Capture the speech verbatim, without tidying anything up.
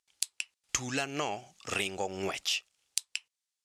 Tula no ringo ng'wech.